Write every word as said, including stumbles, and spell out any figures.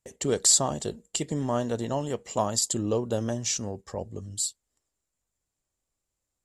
too excited, keep in mind that it only applies to low-dimensional problems.